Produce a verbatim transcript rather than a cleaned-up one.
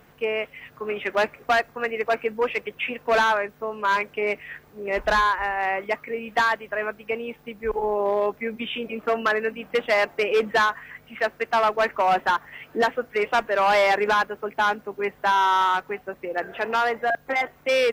che, come dice, qualche, come dire, qualche voce che circolava insomma anche eh, tra eh, gli accreditati, tra i vaticanisti più, più vicini insomma alle notizie certe, e già ci si aspettava qualcosa. La sorpresa però è arrivata soltanto questa, questa sera, diciannove e zero sette.